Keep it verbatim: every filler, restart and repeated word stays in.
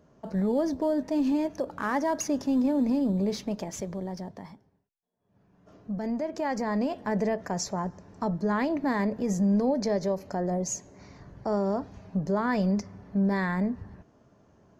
आप रोज़ बोलते हैं तो आज आप सीखेंगे उन्हें इंग्लिश में कैसे बोला जाता है। बंदर क्या जाने अदरक का स्वाद। A blind man is no जज of colours. A blind man